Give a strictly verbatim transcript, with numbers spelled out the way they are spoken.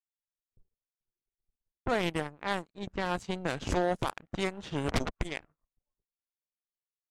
对两岸一家亲的说法坚持不变。